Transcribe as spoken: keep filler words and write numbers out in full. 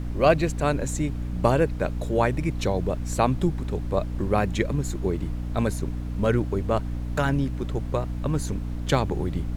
ꯔꯥꯖꯁꯊꯥꯟ ꯑꯁꯤ ꯚꯥꯔꯠꯇ ꯈ꯭ꯋꯥꯏꯗꯒꯤ ꯆꯥꯎꯕ ꯁꯥꯝꯇꯨ ꯄꯨꯊꯣꯛꯄ ꯔꯥꯖ꯭ꯌ ꯑꯃꯁꯨ ꯑꯣꯏꯔꯤ ꯑꯃꯁꯨꯡ ꯃꯔꯨꯑꯣꯏꯕ ꯀꯥꯅꯤ ꯄꯨꯊꯣꯛꯄ ꯑꯃꯁꯨꯡ ꯆꯥꯕ ꯑꯣꯏꯔꯤ꯫